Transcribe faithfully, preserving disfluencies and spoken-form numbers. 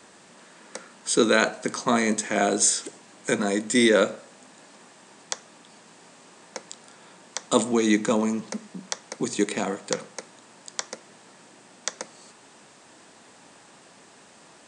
so that the client has an idea of where you're going with your character.